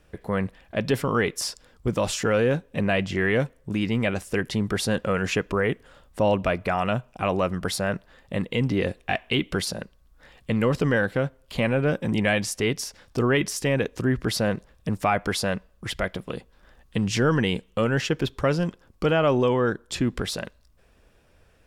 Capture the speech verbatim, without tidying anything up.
Bitcoin at different rates, with Australia and Nigeria leading at a thirteen percent ownership rate, followed by Ghana at eleven percent and India at eight percent. In North America, Canada, and the United States, the rates stand at three percent and five percent respectively. In Germany, ownership is present, but at a lower two percent.